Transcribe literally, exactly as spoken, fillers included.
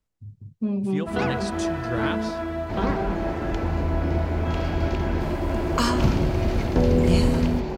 Mm-hmm. Feel for the next two drafts. Oh, yeah.